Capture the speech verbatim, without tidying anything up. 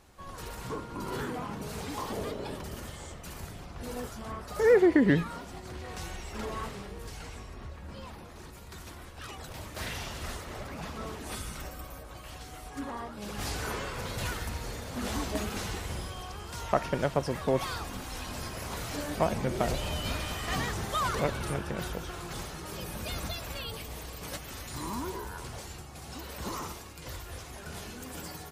Fuck, ich bin einfach so tot. Oh, ich bin fein. Oh, mein Team ist tot.